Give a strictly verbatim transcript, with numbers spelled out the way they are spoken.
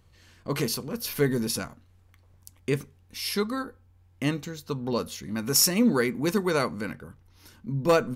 Okay, so let's figure this out. If sugar enters the bloodstream at the same rate with or without vinegar, but